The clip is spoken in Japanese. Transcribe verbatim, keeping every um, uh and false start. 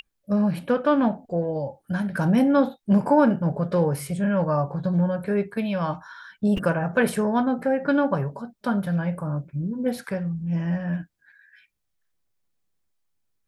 うん、人とのこう、何、画面の向こうのことを知るのが子供の教育にはいいから、やっぱり昭和の教育の方が良かったんじゃないかなと思うんですけどね。